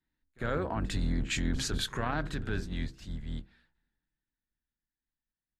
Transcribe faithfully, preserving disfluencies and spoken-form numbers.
Go onto YouTube, subscribe to BizNews T V.